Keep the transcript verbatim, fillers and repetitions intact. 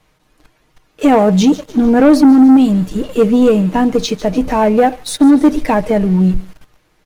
E oggi numerosi monumenti e vie in tante città d'Italia sono dedicate a lui.